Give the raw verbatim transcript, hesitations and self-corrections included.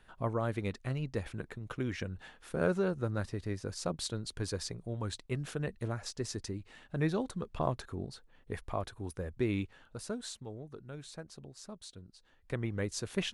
arriving at any definite conclusion, further than that it is a substance possessing almost infinite elasticity, and whose ultimate particles, if particles there be, are so small that no sensible substance can be made sufficiently